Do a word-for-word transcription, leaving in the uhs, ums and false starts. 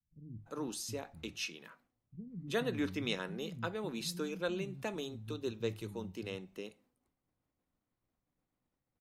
Russia e Cina. Già negli ultimi anni abbiamo visto il rallentamento del vecchio continente.